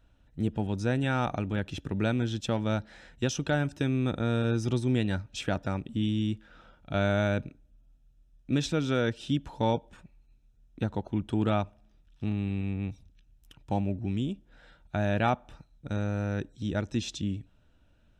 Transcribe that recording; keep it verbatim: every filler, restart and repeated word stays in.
niepowodzenia albo jakieś problemy życiowe. Ja szukałem w tym zrozumienia świata i myślę, że hip-hop jako kultura pomógł mi. Rap i artyści